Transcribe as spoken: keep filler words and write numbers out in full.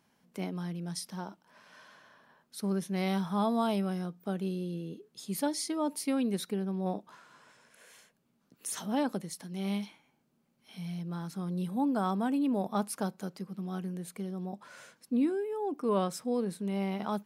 ってまいりました。そうですね、ハワイはやっぱり日差しは強いんですけれども爽やかでしたね。えー、まあその日本があまりにも暑かったということもあるんですけれども、ニューヨークはそうですね、暑